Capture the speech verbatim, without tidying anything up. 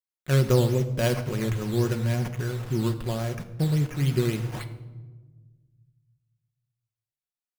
Arabella looked bashfully at her lord and master, who replied, "Only three days."